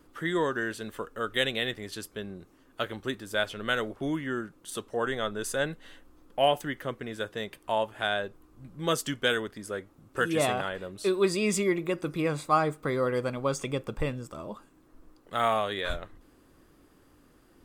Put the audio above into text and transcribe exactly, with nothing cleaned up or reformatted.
pre-orders and for or getting anything has just been a complete disaster. No matter who you're supporting on this end, all three companies I think all have had must do better with these like purchasing yeah, items. It was easier to get the P S five pre-order than it was to get the pins, though. Oh yeah.